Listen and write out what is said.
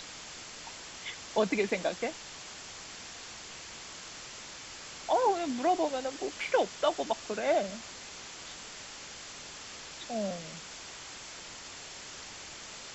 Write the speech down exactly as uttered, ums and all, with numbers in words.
어떻게 생각해? 어 그냥 물어보면은 뭐 필요 없다고 막 그래. 어.